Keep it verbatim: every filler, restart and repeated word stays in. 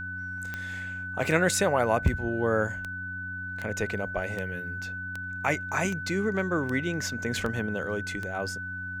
I can understand why a lot of people were kind of taken up by him, and I I do remember reading some things from him in the early two thousands.